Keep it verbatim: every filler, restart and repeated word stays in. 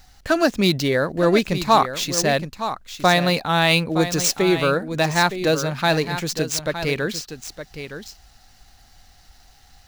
Come with me, dear, where we can talk, she said, finally eyeing with disfavor the half-dozen highly interested spectators.